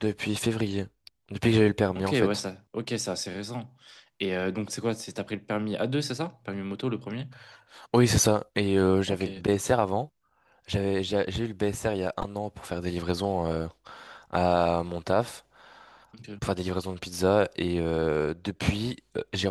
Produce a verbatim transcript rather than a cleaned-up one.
Depuis février. Depuis que j'ai eu le permis, Ok, en ouais, fait. ça, ok, c'est assez récent. Et euh, donc, c'est quoi? C'est t'as pris le permis A deux, c'est ça? Permis moto, le premier? Oui, c'est ça. Et euh, j'avais le Ok. B S R avant. J'avais, j'ai j'ai eu le B S R il y a un an pour faire des livraisons euh, à mon taf, Ok. pour faire des livraisons de pizza. Et euh, depuis, euh, j'ai